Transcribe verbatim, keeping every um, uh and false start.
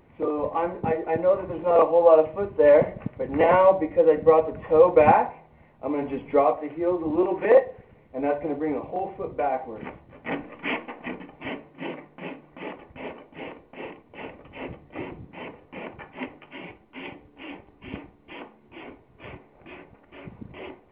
So I'm, I, I know that there's not a whole lot of foot there, but now because I brought the toe back, I'm going to just drop the heels a little bit, and that's going to bring the whole foot backwards.